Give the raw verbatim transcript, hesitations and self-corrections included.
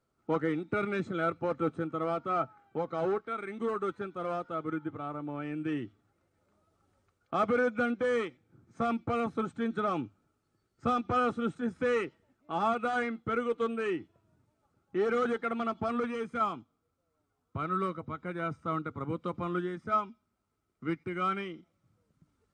ఒక international airport వచ్చిన తర్వాత, ఒక ఔటర్ రింగ్ రోడ్ వచ్చిన తర్వాత అభివృద్ధి ప్రారంభమైంది. అభివృద్ధి అంటే సంపద సృష్టించడం. సంపద సృష్టిస్తే ఆదాయం పెరుగుతుంది. ఈరోజు ఇక్కడ మనం పనులు చేశాం. పనులు ఒక పక్క చేస్తా ఉంటే ప్రభుత్వ పనులు చేశాం. విట్ కానీ